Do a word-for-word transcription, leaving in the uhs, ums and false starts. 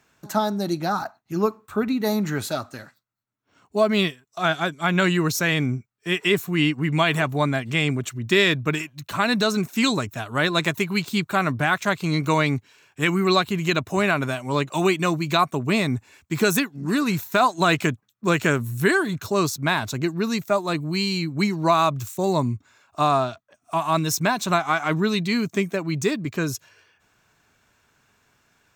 the time that he got. He looked pretty dangerous out there. Well, I mean, I, I know you were saying if we, we might have won that game, which we did, but it kind of doesn't feel like that, right? Like, I think we keep kind of backtracking and going, hey, we were lucky to get a point out of that. And we're like, oh, wait, no, we got the win, because it really felt like a like a very close match. Like, it really felt like we we robbed Fulham uh, on this match. And I, I really do think that we did, because